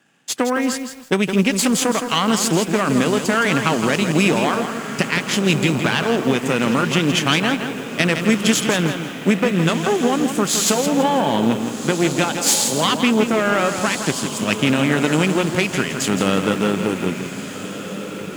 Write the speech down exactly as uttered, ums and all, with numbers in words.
stories, that we can get some sort of honest look at our military and how ready we are to actually do battle with an emerging China. And if we've just been, we've been number one for so long that we've got sloppy with our uh, practices, like, you know, you're the New England Patriots or the, the, the, the, the